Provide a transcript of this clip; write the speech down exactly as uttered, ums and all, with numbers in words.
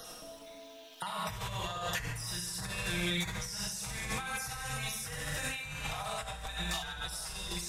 I pull up into history, since my tiny symphony, all up and down the